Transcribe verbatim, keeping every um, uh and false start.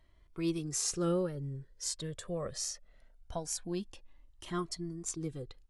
breathing slow and stertorous, pulse weak, countenance livid.